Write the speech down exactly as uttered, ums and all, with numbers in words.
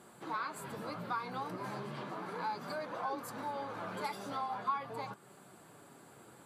Cast with vinyl, uh, good old school techno, hard tech.